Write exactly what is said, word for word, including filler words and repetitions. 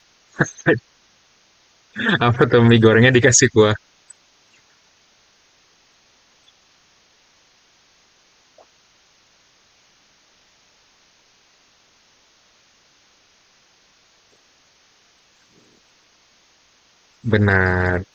Apa tuh mie gorengnya dikasih kuah? Benar.